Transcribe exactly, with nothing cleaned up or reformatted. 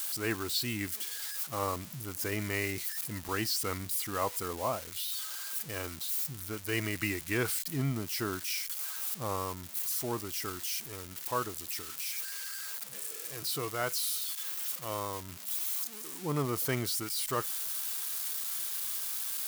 gifts they received, um, that they may embrace them throughout their lives, and that they may be a gift in the church, um, for the church and part of the church. And so that's um, one of the things that struck